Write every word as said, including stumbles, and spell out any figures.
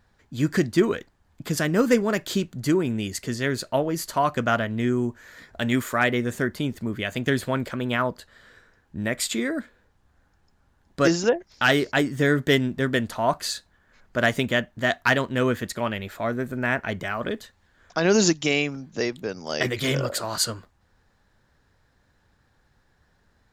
you could do it. Because I know they want to keep doing these, because there's always talk about a new a new Friday the thirteenth movie. I think there's one coming out next year. But is there? I, I there have been there have been talks, but I think that, that I don't know if it's gone any farther than that. I doubt it. I know there's a game they've been like, and the game uh, looks awesome.